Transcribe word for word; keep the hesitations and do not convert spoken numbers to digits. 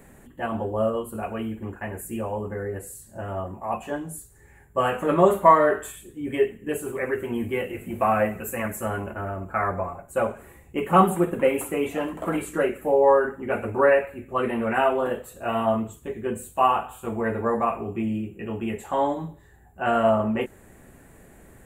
down below, so that way you can kind of see all the various um, options. But for the most part, you get this is everything you get if you buy the Samsung um, PowerBot. So it comes with the base station, pretty straightforward. You got the brick, you plug it into an outlet, um, just pick a good spot so where the robot will be, it'll be its home. Um, make